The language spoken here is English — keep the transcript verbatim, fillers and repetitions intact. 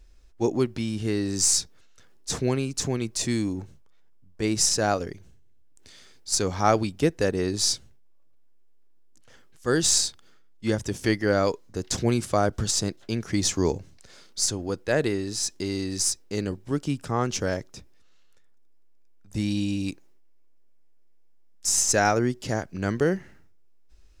what would be his twenty twenty-two base salary? So how we get that is, first, you have to figure out the twenty-five percent increase rule. So what that is, is in a rookie contract, the salary cap number